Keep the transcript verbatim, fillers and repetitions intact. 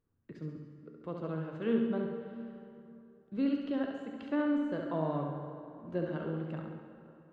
liksom påtala det här förut, men vilka sekvenser av den här olyckan